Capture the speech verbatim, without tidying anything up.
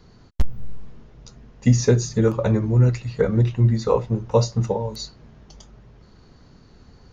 Dies setzt jedoch eine monatliche Ermittlung dieser offenen Posten voraus.